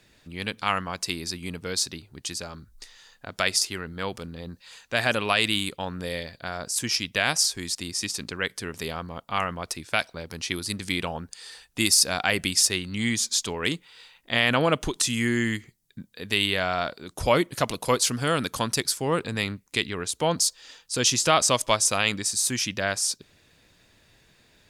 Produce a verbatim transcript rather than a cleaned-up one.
unit. R M I T is a university which is um uh, based here in Melbourne, and they had a lady on there, uh, Sushi Das, who's the assistant director of the R M I T Fact Lab, and she was interviewed on this uh, A B C News story. And I want to put to you the uh, quote, a couple of quotes from her and the context for it, and then get your response. So she starts off by saying, this is Sushi Das.